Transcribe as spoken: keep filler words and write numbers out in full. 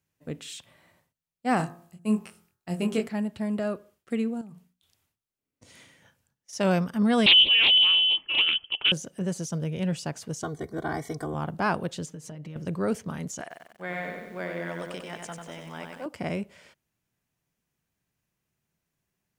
which, yeah, I think I think it kind of turned out pretty well. So I'm I'm really, this is something that intersects with something that I think a lot about, which is this idea of the growth mindset, where where you're looking at something like, okay,